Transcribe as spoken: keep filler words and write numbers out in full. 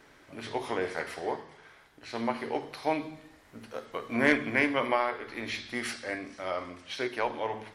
Daar is ook gelegenheid voor. Dus dan mag je ook gewoon, neem, neem maar het initiatief en um, steek je hand maar op